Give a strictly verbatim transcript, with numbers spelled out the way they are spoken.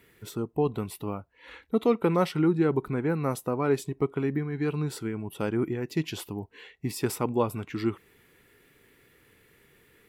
свое подданство. Но только наши люди обыкновенно оставались непоколебимо верны своему царю и отечеству, и все соблазны чужих